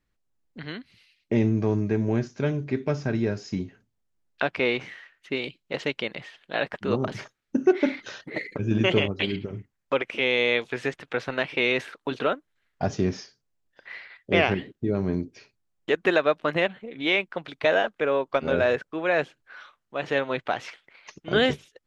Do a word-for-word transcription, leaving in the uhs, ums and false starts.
Ujú. en donde muestran qué pasaría si, Ok, sí, ya sé quién es. La verdad es que estuvo ¿no? fácil. Facilito, facilito. Porque, pues, este personaje es Ultron. Así es, Mira, efectivamente. yo te la voy a poner bien complicada, pero A cuando la ver, descubras va a ser muy fácil. No ok. es,